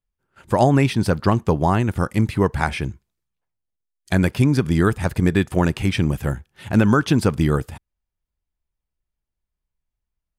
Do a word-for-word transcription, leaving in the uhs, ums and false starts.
For all nations have drunk the wine of her impure passion. And the kings of the earth have committed fornication with her, and the merchants of the earth